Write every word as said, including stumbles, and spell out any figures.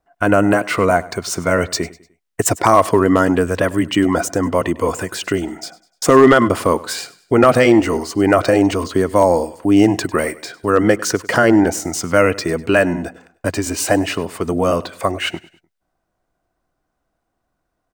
an unnatural act of severity. It's a powerful reminder that every Jew must embody both extremes. So remember, folks, we're not angels, we're not angels, we evolve, we integrate. We're a mix of kindness and severity, a blend that is essential for the world to function.